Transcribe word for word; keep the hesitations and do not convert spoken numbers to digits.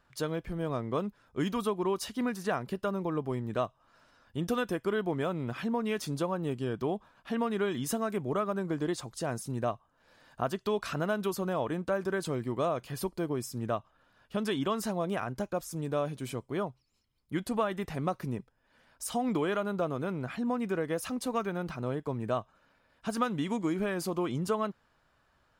입장을 표명한 건 의도적으로 책임을 지지 않겠다는 걸로 보입니다. 인터넷 댓글을 보면 할머니의 진정한 얘기에도 할머니를 이상하게 몰아가는 글들이 적지 않습니다. 아직도 가난한 조선의 어린 딸들의 절규가 계속되고 있습니다. 현재 이런 상황이 안타깝습니다 해주셨고요. 유튜브 아이디 덴마크님, 성노예라는 단어는 할머니들에게 상처가 되는 단어일 겁니다. 하지만 미국 의회에서도 인정한